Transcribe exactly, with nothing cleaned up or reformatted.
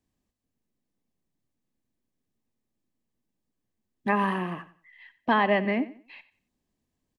Ah, para, né?